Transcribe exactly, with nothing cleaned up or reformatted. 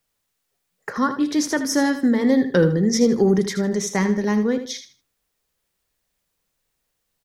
Can't you just observe men and omens in order to understand the language?